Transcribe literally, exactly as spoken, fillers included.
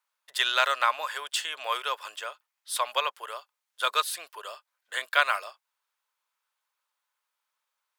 ଜିଲ୍ଲାର ନାମ ହେଉଛି ମୟୂରଭଞ୍ଜ, ସମ୍ବଲପୁର, ଜଗତସିଂହପୁର, ଢେଙ୍କାନାଳ।